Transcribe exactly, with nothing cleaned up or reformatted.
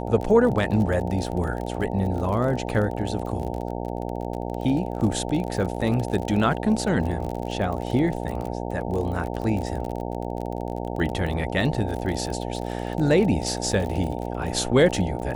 The porter went and read these words written in large characters of gold. He who speaks of things that do not concern him shall hear things that will not please him. Returning again to the three sisters, "Ladies," said he, "I swear to you that